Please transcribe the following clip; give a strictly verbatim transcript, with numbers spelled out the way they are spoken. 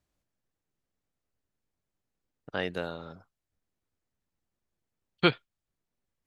Hayda. Püh.